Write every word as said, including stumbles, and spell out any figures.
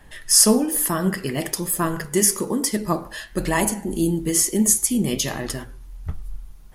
Soul, Funk, Electro-Funk, Disco und Hip-Hop begleiteten ihn bis ins Teenageralter.